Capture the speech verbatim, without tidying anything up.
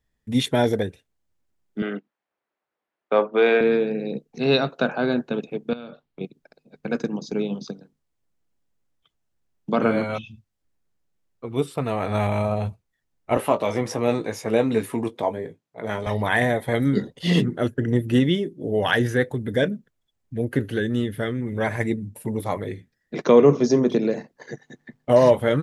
تجيش معايا زبادي. مم. طب آه، ايه اكتر حاجة انت بتحبها في الاكلات المصرية مثلا بره أه المحشي؟ بص، انا انا ارفع تعظيم سلام سلام للفول والطعميه. انا لو معايا فاهم عشرين الف جنيه في جيبي وعايز اكل بجد، ممكن تلاقيني فاهم رايح اجيب فول وطعميه. القولون في ذمة الله. اه فاهم.